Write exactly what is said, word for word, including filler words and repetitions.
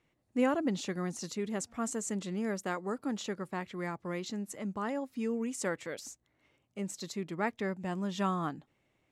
The Audubon Sugar Institute has process engineers that work on sugar factory operations and biofuel researchers. Institute Director Ben Lejean.